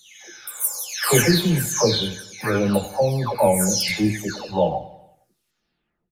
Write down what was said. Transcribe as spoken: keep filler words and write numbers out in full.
Provisions for this were in the Hong Kong Basic Law.